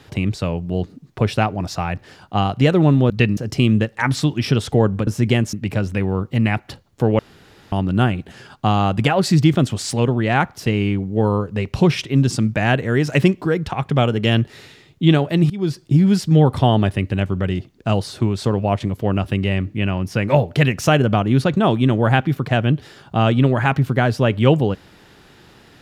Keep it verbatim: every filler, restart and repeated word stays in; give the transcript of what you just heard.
team, so we'll push that one aside. Uh, the other one was didn't a team that absolutely should have scored, but it's against because they were inept for what on the night. Uh, the Galaxy's defense was slow to react. They were they pushed into some bad areas. I think Greg talked about it again. You know, and he was he was more calm, I think, than everybody else who was sort of watching a four nothing game, you know, and saying, oh, get excited about it. He was like, no, you know, we're happy for Kevin. Uh, you know, we're happy for guys like Joveljic.